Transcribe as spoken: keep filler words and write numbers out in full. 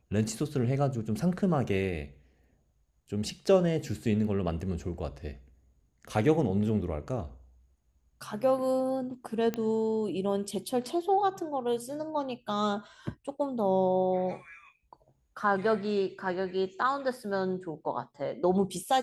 렌치 소스를 해가지고 좀 상큼하게 좀 식전에 줄 수 있는 걸로 만들면 좋을 것 같아. 가격은 어느 정도로 할까? 가격은 그래도 이런 제철 채소 같은 거를 쓰는 거니까 조금 더 가격이, 가격이 다운됐으면 좋을 것 같아. 너무 비싸,